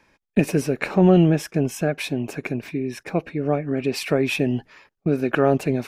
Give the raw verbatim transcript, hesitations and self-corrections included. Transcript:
It is a common misconception to confuse copyright registration with the granting of